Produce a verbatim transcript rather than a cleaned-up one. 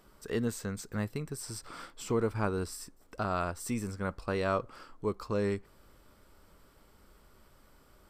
innocence, and I think this is sort of how this uh, season's gonna play out with Clay